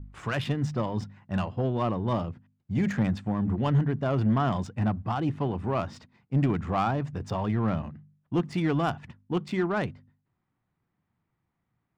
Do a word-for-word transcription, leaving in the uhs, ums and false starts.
fresh installs, and a whole lot of love, you transformed one hundred thousand miles and a body full of rust into a drive that's all your own. Look to your left. Look to your right.